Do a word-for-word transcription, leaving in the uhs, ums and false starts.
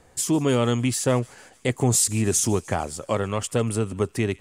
A sua maior ambição é conseguir a sua casa. Ora, nós estamos a debater aqui